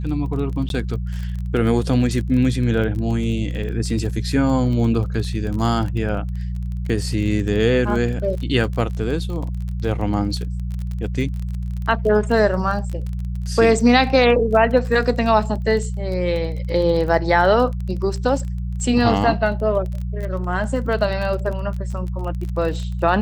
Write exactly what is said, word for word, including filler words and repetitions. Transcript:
que no me acuerdo del concepto, pero me gustan muy, si- muy similares, muy eh, de ciencia ficción, mundos que sí de magia, que sí de Ah, héroes, ok. y aparte de eso, de romance. ¿Y a ti? Ah, te gusta de romance. Sí. Pues mira que igual yo creo que tengo bastantes eh, eh, variados mis gustos. Sí me Ajá. gustan tanto bastante de romance, pero también me gustan unos que son como tipo shonen.